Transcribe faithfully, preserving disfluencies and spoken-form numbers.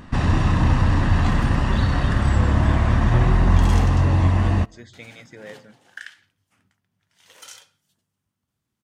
Existing in easy lesson.